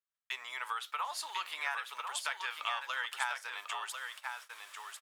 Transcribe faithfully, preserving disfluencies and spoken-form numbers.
in universe, but also looking universe, at it from the perspective of Larry Kasdan and George. Larry Kasdan and George.